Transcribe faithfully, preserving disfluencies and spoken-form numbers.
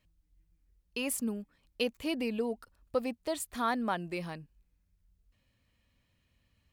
ਇਸ ਨੂੰ ਇੱਥੇ ਦੇ ਲੋਕ ਪਵਿੱਤਰ ਸਥਾਨ ਮੰਨਦੇ ਹਨ।